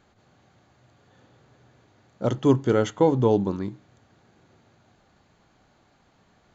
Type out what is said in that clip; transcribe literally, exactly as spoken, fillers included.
артур пирожков долбаный